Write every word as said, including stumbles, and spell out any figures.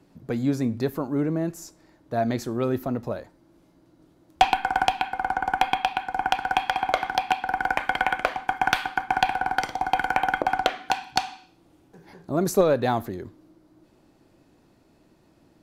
but using different rudiments, that makes it really fun to play. Now let me slow that down for you.